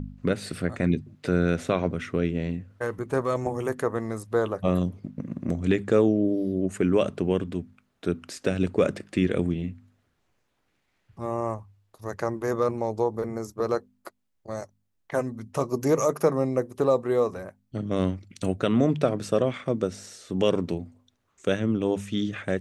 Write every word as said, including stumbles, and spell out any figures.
بس فكانت آه، صعبة شوية يعني. كانت بتبقى مهلكة بالنسبة لك. اه، مهلكة، وفي الوقت برضو بت- بتستهلك وقت كتير قوي يعني. اه، فكان بيبقى الموضوع بالنسبة لك ما- كان بتقدير أكتر من إنك بتلعب رياضة يعني. اه، هو كان ممتع بصراحة، بس برضو فاهم اللي هو في حاجات